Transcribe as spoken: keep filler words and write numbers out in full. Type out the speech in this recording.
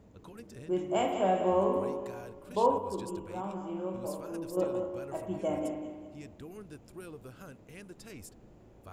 According to him, with air travel, both could be ground zero for the epidemic. He adorned the thrill of the hunt and the taste